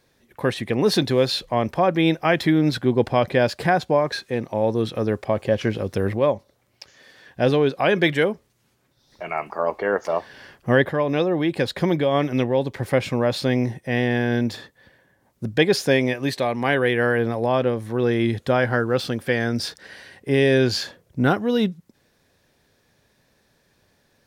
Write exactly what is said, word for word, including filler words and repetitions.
Of course, you can listen to us on Podbean, iTunes, Google Podcasts, CastBox, and all those other podcatchers out there as well. As always, I am Big Joe. And I'm Carl Carafel. All right, Carl, another week has come and gone in the world of professional wrestling, and the biggest thing, at least on my radar, and a lot of really diehard wrestling fans, is not really